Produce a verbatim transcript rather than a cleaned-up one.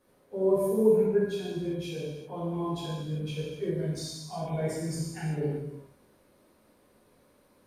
Over four hundred championship or non-championship events are licensed annually.